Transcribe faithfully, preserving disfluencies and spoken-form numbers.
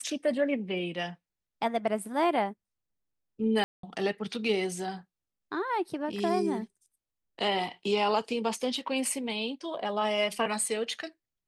Tita de Oliveira. Ela é brasileira? Não, ela é portuguesa. Ah, que bacana. E, é, e ela tem bastante conhecimento, ela é farmacêutica